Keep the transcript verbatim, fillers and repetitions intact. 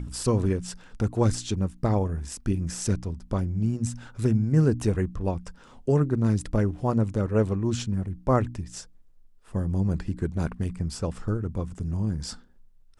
Soviets, the question of power is being settled by means of a military plot organized by one of the revolutionary parties. For a moment he could not make himself heard above the noise.